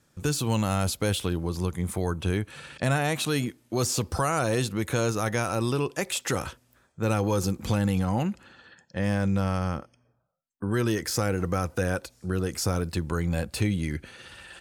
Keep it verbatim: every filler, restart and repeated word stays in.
This is one I especially was looking forward to. And I actually was surprised because I got a little extra that I wasn't planning on. And uh, really excited about that. Really excited to bring that to you.